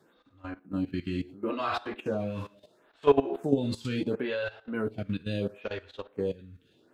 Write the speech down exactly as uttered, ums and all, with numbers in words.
no, no biggie. We've got a nice big shower, full, full en suite. There'll be a mirror cabinet there with shaver socket and